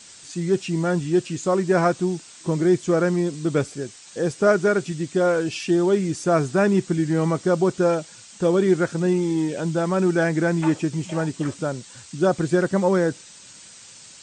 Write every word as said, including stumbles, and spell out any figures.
سی یەکی مانگی یەکی ساڵی داهاتوو کۆنگرەی چوارەمی ببەسرێت. ئێستا جارێکی دیکە شێوەی سازدانی پلیلیۆمەکە بۆتە تەوەری ڕخنەی ئەندامان و لایەنگرانی یەکێتی نیشتیمانی کوردستان. جا پرسیارەکەم ئەوەیە